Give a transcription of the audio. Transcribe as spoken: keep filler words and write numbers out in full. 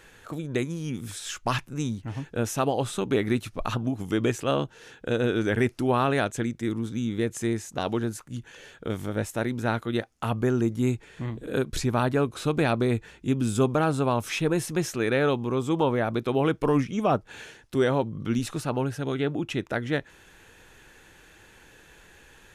takový není špatný uh-huh. sama o sobě, když Pán Bůh vymyslel uh, rituály a celý ty různé věci náboženský ve starém zákoně, aby lidi uh, přiváděl k sobě, aby jim zobrazoval všemi smysly, nejenom rozumově, aby to mohli prožívat, tu jeho blízkost a mohli se o něm učit. Takže